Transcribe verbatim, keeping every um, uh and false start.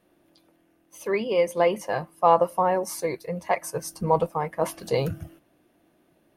Three years later, father files suit in Texas to modify custody.